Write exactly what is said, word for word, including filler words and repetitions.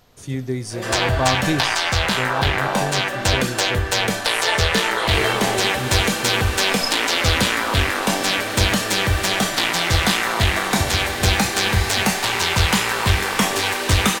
a few days ago about this. That I, I cannot forget it.